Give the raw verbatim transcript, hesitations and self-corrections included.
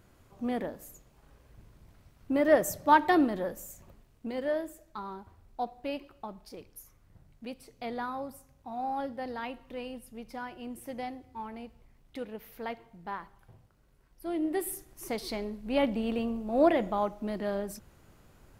Mirrors. Mirrors. What are mirrors? Mirrors are opaque objects which allows all the light rays which are incident on it to reflect back. So in this session we are dealing more about mirrors.